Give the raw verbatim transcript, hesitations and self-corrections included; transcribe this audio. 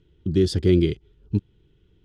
دے سکیں گے۔